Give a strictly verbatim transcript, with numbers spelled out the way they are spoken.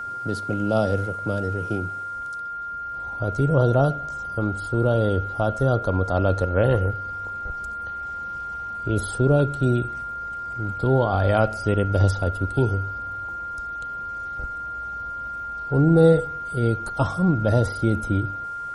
बिस्मिल्लाहिर्रहमानिर्रहीम। ख़वातीन व हज़रात, हम सूरह फातिहा का मुताला कर रहे हैं। इस सूरह की दो आयात ज़ेर बहस आ चुकी हैं। उनमें एक अहम बहस ये थी